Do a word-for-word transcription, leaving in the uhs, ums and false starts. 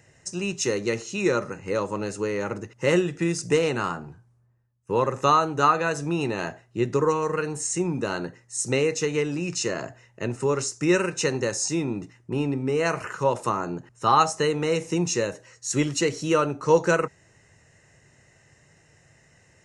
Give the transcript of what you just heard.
Licha je hier helvones werd helpus benan. Forthan dagas mina je droren sindan smeche je licha en for spirchende synd min merkhofan thaste me thincheth swilche hion koker